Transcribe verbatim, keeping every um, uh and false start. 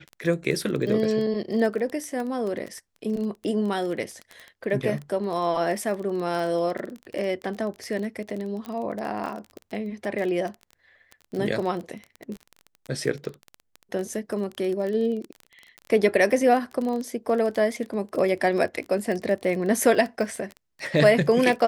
Creo que eso es lo que tengo que hacer. Mm, no creo que sea madurez, in- inmadurez. Creo que Ya. es como es abrumador, eh, tantas opciones que tenemos ahora en esta realidad. No es Ya, como antes. es cierto. Entonces, como que igual, que yo creo que si vas como a un psicólogo te va a decir como, que, oye, cálmate, concéntrate en una sola cosa. Puedes con una cosa